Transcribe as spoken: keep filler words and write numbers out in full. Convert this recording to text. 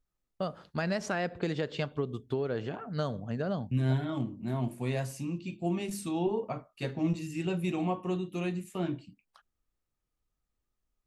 Ah, mas nessa época ele já tinha produtora já? Não, ainda não. Não, não, foi assim que começou, a, que a Condzilla virou uma produtora de funk.